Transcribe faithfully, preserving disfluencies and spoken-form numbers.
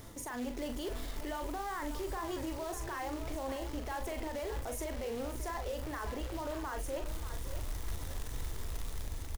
सांगितले की लॉकडाऊन आणखी काही दिवस कायम ठेवणे हिताचे ठरेल असे बेंगळुरूचा एक नागरिक म्हणून माझे